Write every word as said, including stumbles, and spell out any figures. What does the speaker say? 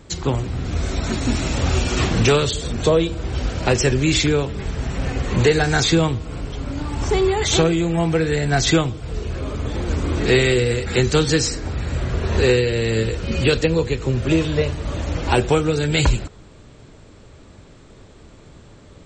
Yo estoy al servicio de la nación. Señor, soy un hombre de nación. Eh, entonces, eh, yo tengo que cumplirle al pueblo de México.